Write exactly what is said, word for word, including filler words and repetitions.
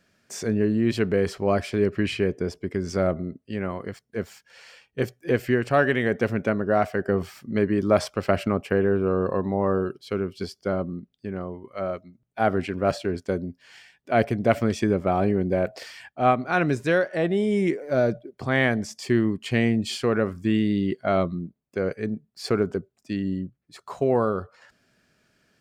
and your user base will actually appreciate this because, um, you know, if if if if you're targeting a different demographic of maybe less professional traders or or more sort of just um, you know um, average investors, then I can definitely see the value in that. Um, Adam, is there any uh, plans to change sort of the um, the in, sort of the the core